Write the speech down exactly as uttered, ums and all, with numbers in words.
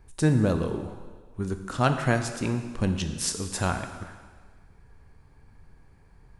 and mellow with the contrasting pungence of time.